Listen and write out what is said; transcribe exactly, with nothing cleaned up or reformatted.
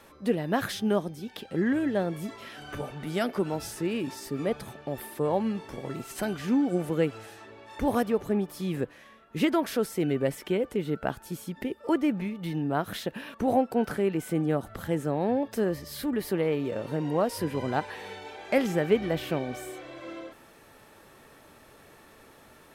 de la marche nordique le lundi pour bien commencer et se mettre en forme pour les cinq jours ouvrés. Pour Radio Primitive, j'ai donc chaussé mes baskets et j'ai participé au début d'une marche pour rencontrer les seniors présentes. Sous le soleil rémois ce jour-là, elles avaient de la chance.